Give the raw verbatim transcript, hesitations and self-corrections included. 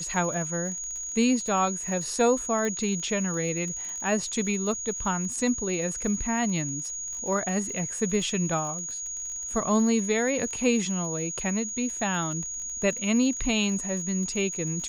However, these dogs have so far degenerated as to be looked upon simply as companions or as exhibition dogs, for only very occasionally can it be found that any pains have been taken